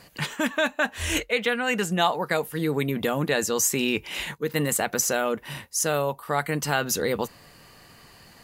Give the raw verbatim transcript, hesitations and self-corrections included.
It generally does not work out for you when you don't, as you'll see within this episode. So Crockett and Tubbs are able